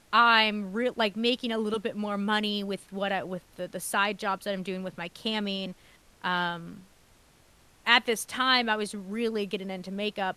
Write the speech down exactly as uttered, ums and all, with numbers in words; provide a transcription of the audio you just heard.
I'm re- like making a little bit more money with what I, with the, the side jobs that I'm doing with my camming. Um, at this time, I was really getting into makeup,